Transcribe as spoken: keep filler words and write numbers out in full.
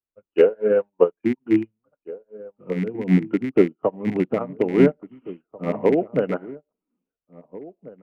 Trẻ em và thiếu niên á, ờ, nếu mà mình tính từ không đến mười tám tuổi á, ở Úc này nè